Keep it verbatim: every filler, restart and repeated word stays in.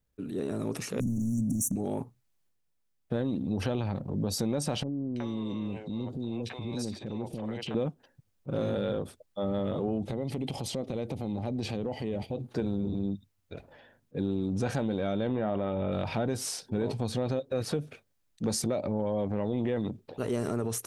يعني انا متخيل اسمه. فاهم، وشالها. بس الناس عشان ممكن ناس كتير ما اتفرجتش على الماتش ده. مم. آه ف- آه وكمان فريقه خسرانه ثلاثة، فمحدش هيروح يحط ال- الزخم الإعلامي على حارس فرقته خسرانه ثلاثة صفر. بس لا، هو في العموم جامد. لا يعني انا